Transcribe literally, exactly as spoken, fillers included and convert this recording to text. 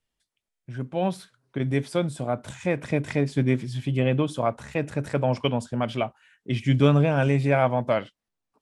Je pense que Devson sera très, très, très, ce, ce Figueiredo sera très, très, très dangereux dans ce match-là. Et je lui donnerai un léger avantage.